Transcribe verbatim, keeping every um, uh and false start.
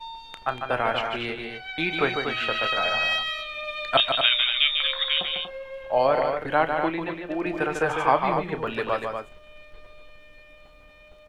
अंतर्राष्ट्रीय T twenty शतक आया और विराट कोहली ने पूरी तरह से हावी होकर बल्लेबाजी